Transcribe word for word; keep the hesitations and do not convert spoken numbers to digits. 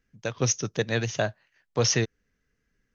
Da justo tener esa posibilidad.